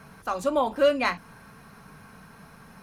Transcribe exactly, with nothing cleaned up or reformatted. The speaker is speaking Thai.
สองชั่วโมงครึ่งไง